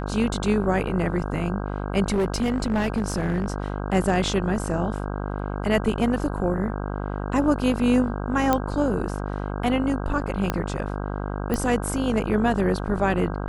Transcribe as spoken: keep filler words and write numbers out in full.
you to do right in everything, and to attend to my concerns as I should myself. And at the end of the quarter, I will give you my old clothes and a new pocket handkerchief, besides seeing that your mother is provided